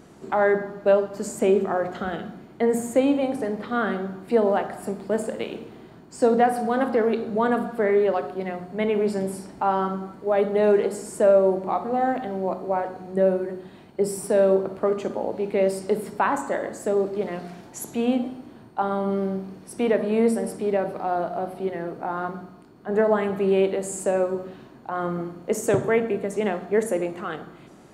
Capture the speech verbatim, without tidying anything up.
are built to save our time. And savings and time feel like simplicity. So that's one of the re one of very like you know many reasons um, why Node is so popular and what what Node is so approachable, because it's faster. So you know speed, um, speed of use and speed of uh, of you know um, underlying V eight is so um, is so great because you know you're saving time.